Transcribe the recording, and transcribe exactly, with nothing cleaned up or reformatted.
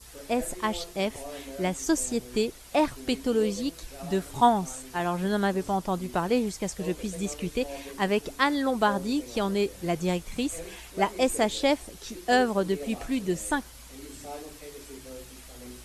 S H F, la Société herpétologique de France. Alors je n'en avais pas entendu parler jusqu'à ce que je puisse discuter avec Anne Lombardi qui en est la directrice, la S H F qui œuvre depuis plus de cinq